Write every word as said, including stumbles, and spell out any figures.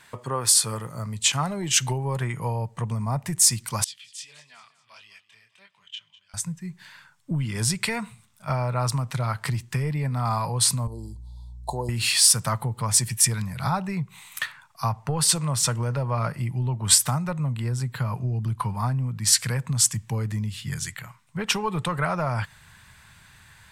Profesor Mićanović govori o problematici klasificiranja varijetete, koje ćemo objasniti, u jezike, razmatra kriterije na osnovi kojih se tako klasificiranje radi, a posebno sagledava i ulogu standardnog jezika u oblikovanju diskretnosti pojedinih jezika. Već u uvodu tog rada